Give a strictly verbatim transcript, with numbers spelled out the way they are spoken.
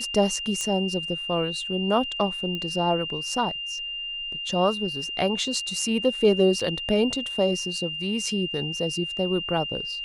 dusky sons of the forest were not often desirable sights, but Charles was as anxious to see the feathers and painted faces of these heathens as if they were brothers.